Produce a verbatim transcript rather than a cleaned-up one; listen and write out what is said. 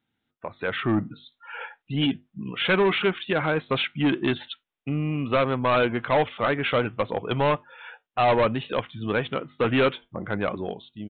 was sehr schön ist. Die Shadow-Schrift hier heißt, das Spiel ist, mh, sagen wir mal, gekauft, freigeschaltet, was auch immer, aber nicht auf diesem Rechner installiert. Man kann ja also Steam